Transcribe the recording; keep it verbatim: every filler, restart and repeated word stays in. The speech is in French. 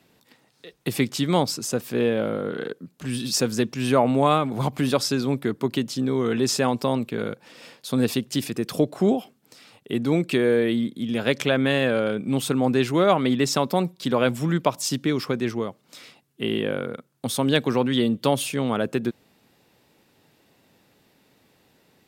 Effectivement, ça, fait, euh, plus, ça faisait plusieurs mois, voire plusieurs saisons que Pochettino laissait entendre que son effectif était trop court. Et donc, euh, il, il réclamait euh, non seulement des joueurs, mais il laissait entendre qu'il aurait voulu participer au choix des joueurs. Et euh, on sent bien qu'aujourd'hui, il y a une tension à la tête de